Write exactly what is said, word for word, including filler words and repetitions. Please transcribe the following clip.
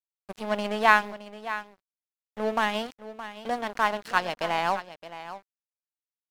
กินวันนี้หรือยังวันนี้หรือยังรู้ไหมรู้ไหมเรื่องนั้นกลายเป็นข่าวใหญ่ไปแล้วข่าวใหญ่ไปแล้ว